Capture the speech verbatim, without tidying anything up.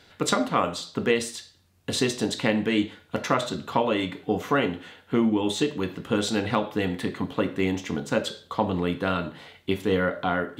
But sometimes the best assistance can be a trusted colleague or friend who will sit with the person and help them to complete the instruments. That's commonly done if there are